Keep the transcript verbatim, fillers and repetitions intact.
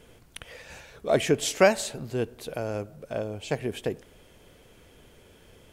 I should stress that uh, uh, Secretary of State